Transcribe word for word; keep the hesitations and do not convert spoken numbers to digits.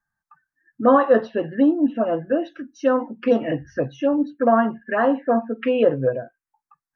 Mei it ferdwinen fan it busstasjon kin it stasjonsplein frij fan ferkear wurde.